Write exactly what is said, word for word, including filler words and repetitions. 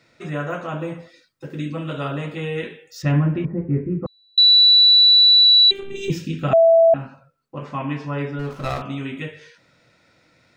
ज़्यादा कर लें, तकरीबन लगा लें कि सेवेंटी से एटी इसकी परफॉर्मेंस वाइज ख़राब नहीं हुई कि